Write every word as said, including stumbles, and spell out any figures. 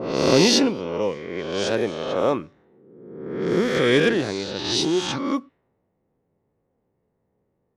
아니시는 바로 사람은 저희들을 향해서 자꾸